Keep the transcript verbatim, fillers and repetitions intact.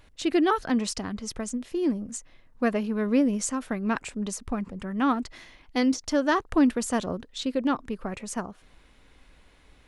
She could not understand his present feelings, whether he were really suffering much from disappointment or not, and till that point were settled she could not be quite herself.